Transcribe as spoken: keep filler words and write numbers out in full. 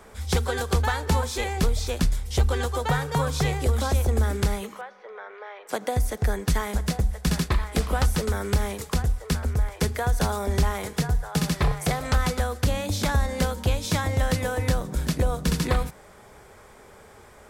Chocolate banco shit, oh shit. Chocolate banco shit. You crossing my mind for the second time. You crossing my mind. The girls are online. Send my location, location, lo lo lo lo lo.